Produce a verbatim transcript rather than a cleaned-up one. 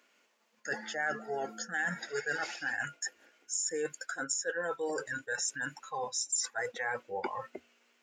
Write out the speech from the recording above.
The Jaguar plant within a plant saved considerable investment costs by Jaguar.